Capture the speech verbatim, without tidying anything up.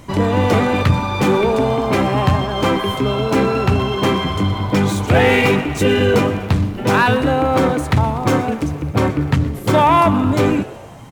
Let your arrow flow straight to my lover's heart for me.